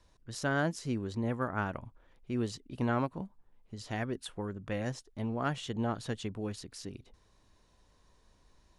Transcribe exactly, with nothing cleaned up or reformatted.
Besides, he was never idle. He was economical, his habits were the best, and why should not such a boy succeed?